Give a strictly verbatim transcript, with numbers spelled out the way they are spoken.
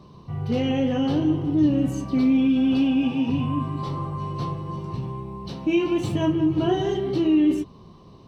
Dead of the street, he was some mother's